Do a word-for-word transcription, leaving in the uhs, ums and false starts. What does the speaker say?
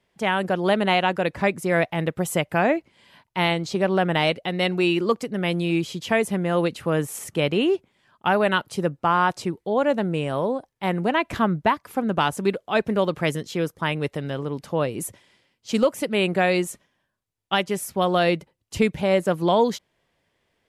down, got a lemonade. I got a Coke Zero and a Prosecco, and she got a lemonade. And then we looked at the menu. She chose her meal, which was sketty. I went up to the bar to order the meal, and when I come back from the bar, so we'd opened all the presents, she was playing with them, the little toys. She looks at me and goes, I just swallowed two pairs of lol.